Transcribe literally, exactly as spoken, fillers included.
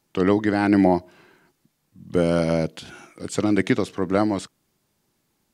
toliau gyvenimo, bet atsiranda kitos problemos.